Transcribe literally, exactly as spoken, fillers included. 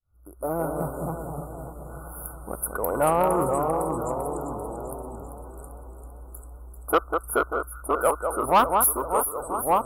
Uh, what's going on? What? What? What?